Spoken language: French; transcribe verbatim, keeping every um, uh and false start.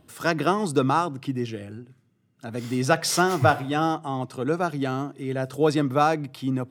Fragrance de marde qui dégèle, avec des accents variant entre le variant et la troisième vague qui n'a